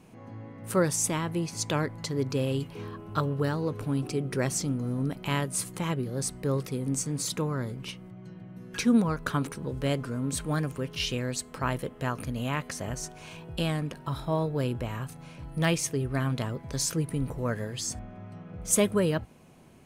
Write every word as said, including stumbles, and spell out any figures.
For a savvy start to the day, a well-appointed dressing room adds fabulous built-ins and storage. Two more comfortable bedrooms, one of which shares private balcony access, and a hallway bath nicely round out the sleeping quarters. Segue up